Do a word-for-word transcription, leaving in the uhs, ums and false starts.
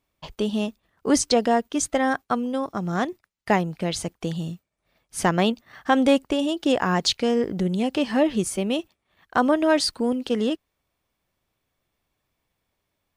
کہتے ہیں اس جگہ کس طرح امن و امان قائم کر سکتے ہیں۔ سامعین، ہم دیکھتے ہیں کہ آج کل دنیا کے ہر حصے میں امن اور سکون کے لیے